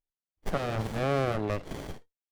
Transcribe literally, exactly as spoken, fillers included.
Ah, mole.